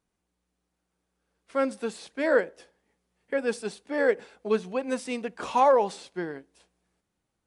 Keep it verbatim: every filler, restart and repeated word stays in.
Friends, the Spirit, hear this, the Spirit was witnessing to Carl's spirit.